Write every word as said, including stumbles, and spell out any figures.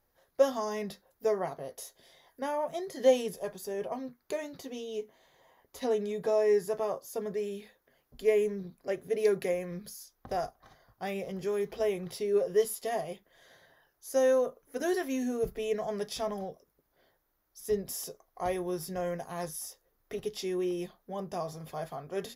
behind the rabbit. Now, in today's episode, I'm going to be telling you guys about some of the game, like video games that I enjoy playing to this day. So, for those of you who have been on the channel since I was known as Pikachu one thousand five hundred,